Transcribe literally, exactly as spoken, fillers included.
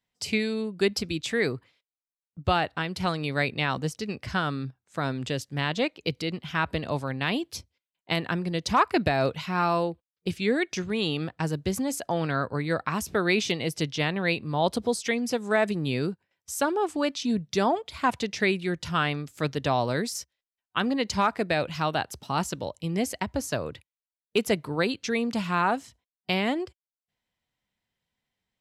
too good to be true. But I'm telling you right now, this didn't come from just magic. It didn't happen overnight. And I'm going to talk about how if your dream as a business owner or your aspiration is to generate multiple streams of revenue, some of which you don't have to trade your time for the dollars, I'm going to talk about how that's possible in this episode. It's a great dream to have, and